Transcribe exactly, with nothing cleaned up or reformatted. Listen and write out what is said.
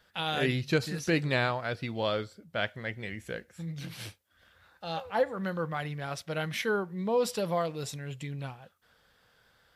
Uh, He's just as big now as he was back in nineteen eighty-six. uh, I remember Mighty Mouse, but I'm sure most of our listeners do not.